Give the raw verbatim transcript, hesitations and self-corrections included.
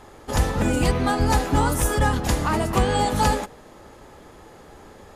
يضمن لك نصرة على كل